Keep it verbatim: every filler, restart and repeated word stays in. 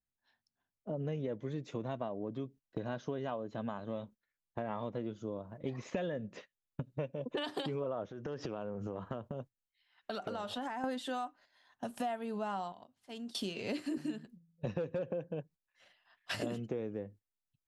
呃，那也不是求他吧，我就给他说一下我的想法，说他，然后他就说 excellent，英国老师都喜欢这么说。老老对，师还会说呃 very well，thank you。嗯，对对，